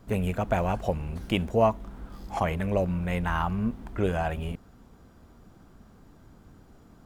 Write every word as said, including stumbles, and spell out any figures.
อย่างนี้ก็แปลว่าผมกินพวกหอยนางรมในน้ำเกลืออะไรอย่างนี้